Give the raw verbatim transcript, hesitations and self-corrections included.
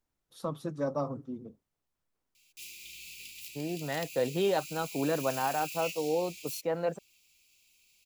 सबसे ज्यादा होती है? कि मैं कल ही अपना कूलर बना रहा था तो वो उसके अंदर